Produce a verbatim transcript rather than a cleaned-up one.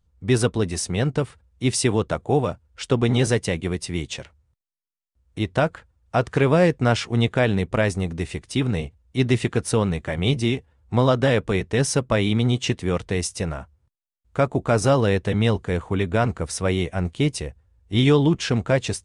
без аплодисментов и всего такого, чтобы не затягивать вечер. Итак, открывает наш уникальный праздник дефективной и дефекационной комедии молодая поэтесса по имени Четвертая стена. Как указала эта мелкая хулиганка в своей анкете, ее лучшим качеством